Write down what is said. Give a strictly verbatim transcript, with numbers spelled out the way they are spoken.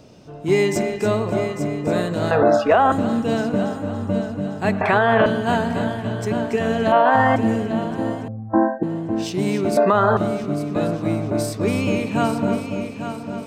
Years ago, when I was younger, I kinda liked a girl I knew. She was mine, and we were sweethearts.